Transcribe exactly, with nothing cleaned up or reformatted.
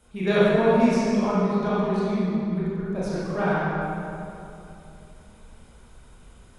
He therefore hastened on his daughter's union with Professor Crabbe.